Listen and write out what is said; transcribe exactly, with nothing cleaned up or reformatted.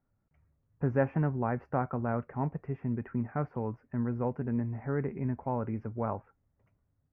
Possession of livestock allowed competition between households and resulted in inherited inequalities of wealth.